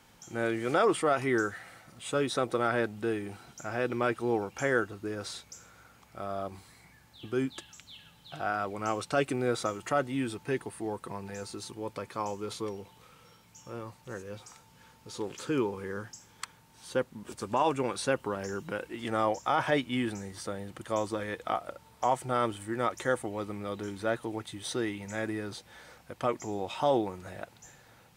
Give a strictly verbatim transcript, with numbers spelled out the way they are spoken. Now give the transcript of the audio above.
Now you'll notice right here, I'll show you something I had to do. I had to make a little repair to this um, boot. Uh, when I was taking this, I was tried to use a pickle fork on this. This is what they call this little, well, there it is, this little tool here. It's a ball joint separator, but you know, I hate using these things because they, I, oftentimes if you're not careful with them, they'll do exactly what you see, and that is they poked a little hole in that.